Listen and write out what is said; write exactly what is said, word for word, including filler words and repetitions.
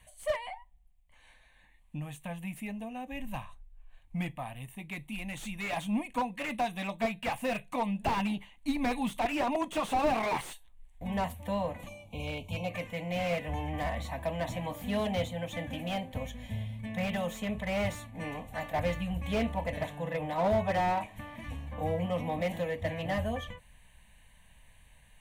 Sí. ¿No estás diciendo la verdad? Me parece que tienes ideas muy concretas de lo que hay que hacer con Dani y me gustaría mucho saberlas. Un actor eh, tiene que tener una, sacar unas emociones y unos sentimientos, pero siempre es mm, a través de un tiempo que transcurre una obra o unos momentos determinados.